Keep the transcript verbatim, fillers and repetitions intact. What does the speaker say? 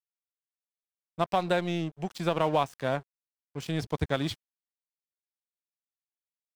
na pandemii Bóg ci zabrał łaskę, bo się nie spotykaliśmy.